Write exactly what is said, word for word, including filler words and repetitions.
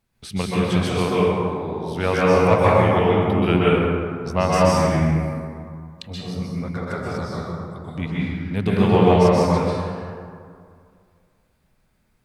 Smrť je často zviazaná na takové kultúre z násilím. Akoby nedobrovoľná smrť.